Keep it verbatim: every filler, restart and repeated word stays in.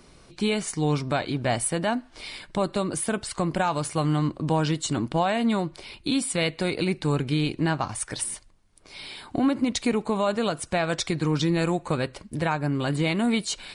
je služba i beseda, potom srpskom pravoslavnom božićnom pojanju i svetoj liturgiji na Vaskrs. Umetnički rukovodilac pevačke družine Rukovet, Dragan Mlađenović,